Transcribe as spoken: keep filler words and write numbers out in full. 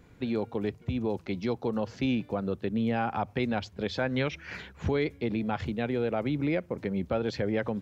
colectivo que yo conocí cuando tenía apenas tres años fue el Imaginario de la Biblia, porque mi padre se había comprado